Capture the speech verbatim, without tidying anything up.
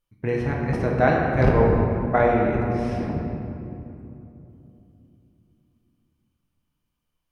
Empresa estatal Ferrobaires.